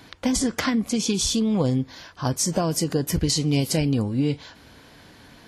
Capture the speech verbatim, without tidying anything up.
但是看这些新闻，好知道这个，特别是在纽约，